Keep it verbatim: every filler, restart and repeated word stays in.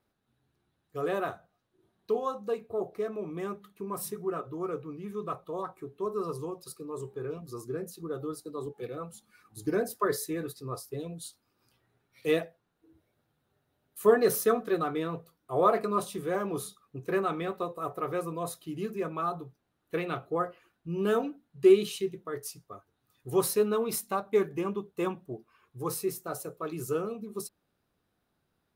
Galera, todo e qualquer momento que uma seguradora do nível da Tóquio, todas as outras que nós operamos, as grandes seguradoras que nós operamos, os grandes parceiros que nós temos, é fornecer um treinamento. A hora que nós tivermos um treinamento através do nosso querido e amado Treinacor, não deixe de participar. Você não está perdendo tempo, você está se atualizando e você